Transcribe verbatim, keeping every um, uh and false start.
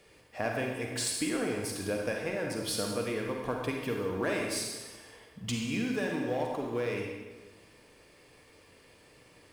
Having experienced it at the hands of somebody of a particular race, do you then walk away